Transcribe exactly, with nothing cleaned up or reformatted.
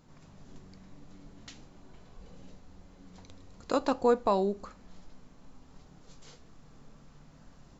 кто такой паук